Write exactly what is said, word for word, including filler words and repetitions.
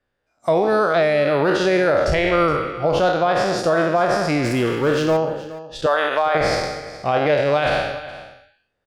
owner and originator of Tamer hole shot devices, starting devices. He's the original starting device. Uh, you guys know last